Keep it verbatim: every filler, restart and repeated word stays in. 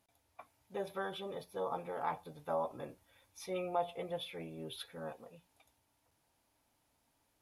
This version is still under active development, seeing much industry use currently.